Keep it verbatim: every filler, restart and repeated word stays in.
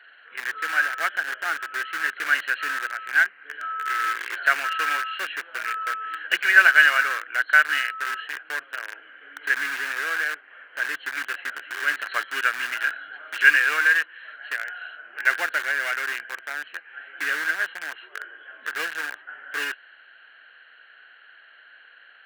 En el tema de las vacas no tanto, pero sí en el tema de iniciación internacional eh, estamos, somos socios con, con... Hay que mirar la cadena de valor. La carne produce, exporta tres mil millones de dólares, la leche mil doscientos cincuenta, factura mil millones de dólares. O sea, es la cuarta cadena de valor de importancia. Y de alguna vez somos, nosotros somos productores.